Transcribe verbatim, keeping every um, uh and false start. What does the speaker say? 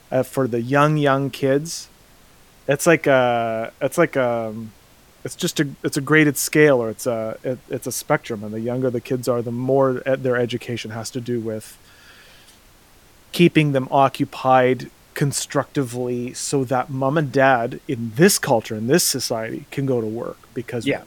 uh, for the young young kids. It's like a it's like a it's just a it's a graded scale, or it's a it, it's a spectrum, and the younger the kids are, the more their education has to do with keeping them occupied constructively, so that mom and dad in this culture, in this society, can go to work, because yeah.